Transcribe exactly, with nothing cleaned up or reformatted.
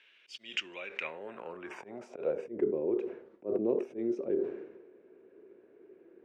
It's me to write down only things that I think about, but not things I